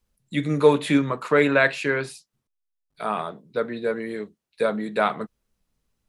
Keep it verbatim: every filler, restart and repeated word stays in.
you can go to McCrae Lectures, uh, w w w dot